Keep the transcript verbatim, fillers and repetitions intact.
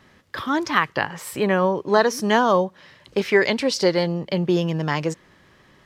contact us. You know, let us know if you're interested in, in being in the magazine.